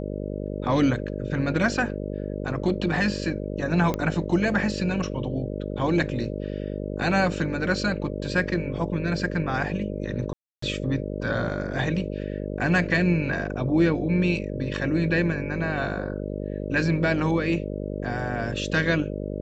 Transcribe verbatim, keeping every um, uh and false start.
هقول لك في المدرسه انا كنت بحس يعني انا انا في الكليه بحس ان انا مش مضغوط. هقول لك ليه. انا في المدرسه كنت ساكن بحكم ان انا ساكن مع اهلي، يعني كنت في بيت اهلي. انا كان ابويا وامي بيخلوني دايما ان انا لازم بقى اللي هو ايه اشتغل